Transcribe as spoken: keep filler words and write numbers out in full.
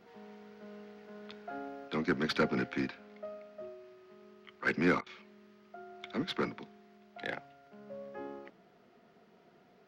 Don't get mixed up in it, Pete. Write me off. I'm expendable. Yeah.